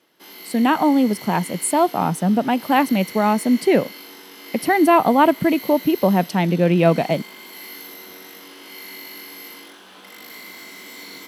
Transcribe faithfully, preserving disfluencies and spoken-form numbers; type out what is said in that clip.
So not only was class itself awesome, but my classmates were awesome too. It turns out a lot of pretty cool people have time to go to yoga. And